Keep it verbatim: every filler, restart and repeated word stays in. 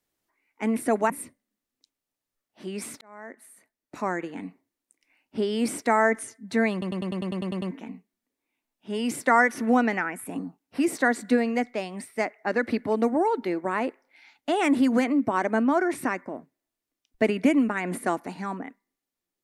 And so what? He starts partying. He starts drinking. He starts womanizing. He starts doing the things that other people in the world do, right? And he went and bought him a motorcycle. But he didn't buy himself a helmet.